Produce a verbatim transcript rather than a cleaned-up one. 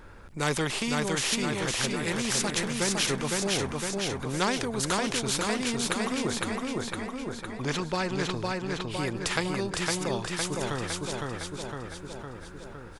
Neither he nor she had had any such adventure before, and neither was conscious of any incongruity. Little by little, he entangled his thoughts with hers.